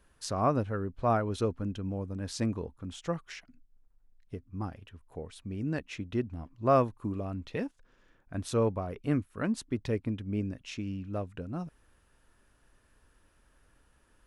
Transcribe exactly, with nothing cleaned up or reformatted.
saw that her reply was open to more than a single construction. It might, of course, mean that she did not love Culann Tith, and so by inference be taken to mean that she loved another.